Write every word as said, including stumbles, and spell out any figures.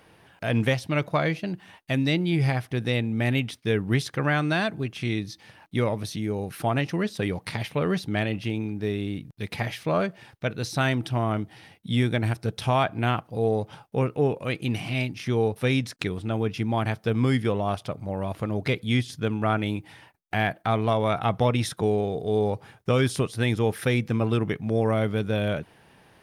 investment equation. And then you have to then manage the risk around that, which is your obviously your financial risk, so your cash flow risk, managing the, the cash flow. But at the same time, you're going to have to tighten up or, or or enhance your feed skills. In other words, you might have to move your livestock more often or get used to them running at a lower a body score or those sorts of things, or feed them a little bit more over the